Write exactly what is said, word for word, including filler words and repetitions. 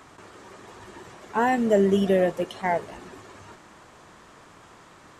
I am the leader of the caravan.